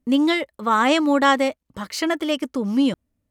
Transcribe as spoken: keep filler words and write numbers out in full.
നിങ്ങൾ വായ മൂടാതെ ഭക്ഷണത്തിലേക്ക് തുമ്മിയോ?